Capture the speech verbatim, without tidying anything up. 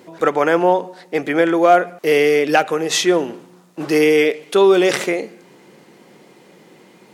Proponemos, en primer lugar, eh, la conexión de todo el eje